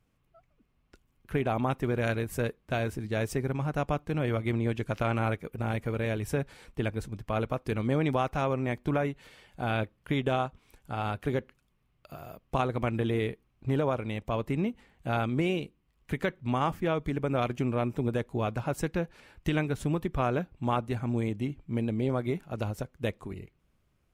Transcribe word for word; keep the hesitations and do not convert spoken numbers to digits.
ක්‍රීඩා අමාත්‍යවරයා ලෙස දයාසිරි ජයසේකර මහතා පත් වෙනවා. ඒ වගේම නියෝජ්‍ය කතානායක නායකවරයා ලෙස තිලක ස්මෘතිපාල පත් වෙනවා. මෙවැනි වාතාවරණයක් තුලයි ක්‍රීඩා ක්‍රිකට් පාලක මණ්ඩලයේ නිලවරණය පවතින්නේ. මේ ක්‍රිකට් මාෆියාව පිළිබඳ අර්ජුන රන්තුංග දැක්වූ අදහසට තිලංග සුමතිපාල මාධ්‍ය හමුවේදී මෙන්න මේ වගේ අදහසක් දැක්වුවේ.